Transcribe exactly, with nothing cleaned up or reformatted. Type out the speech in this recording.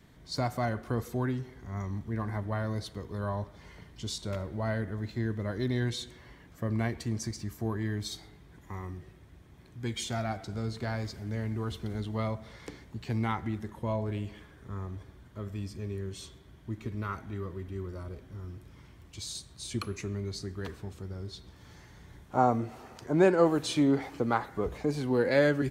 Sapphire Pro forty. Um, we don't have wireless, but they're all just uh, wired over here. But our in-ears from nineteen sixty-four ears. Um, big shout out to those guys and their endorsement as well. You cannot beat the quality um, of these in-ears. We could not do what we do without it. Um, just super tremendously grateful for those. Um, and then over to the MacBook. This is where everything